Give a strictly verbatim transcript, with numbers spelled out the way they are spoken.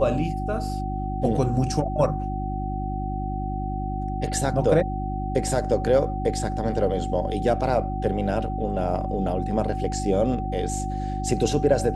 individualistas o mm. con mucho amor. Exacto. ¿No crees? Exacto, creo exactamente lo mismo. Y ya para terminar, una, una última reflexión es, si tú supieras de